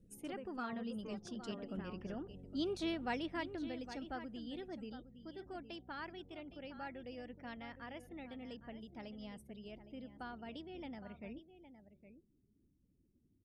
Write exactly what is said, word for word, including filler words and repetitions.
சிறப்பு வானொலி நிகழ்ச்சி கேட்டுக்கொண்டிருக்கிறோம். இன்று வழிகாட்டும் வெளிச்சம் பகுதி இருபதில் புதுக்கோட்டை பார்வை திறன் குறைபாடுடையோருக்கான அரசு நடுநிலைப்பள்ளி தலைமை ஆசிரியர் திரு ப வடிவேலன் அவர்கள்